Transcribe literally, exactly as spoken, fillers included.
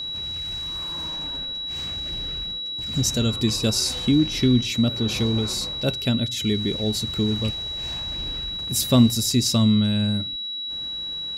Instead of these just huge, huge metal shoulders. That can actually be also cool, but it's fun to see some uh,